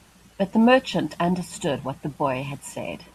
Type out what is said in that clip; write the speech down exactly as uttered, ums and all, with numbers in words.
But the merchant understood what the boy had said.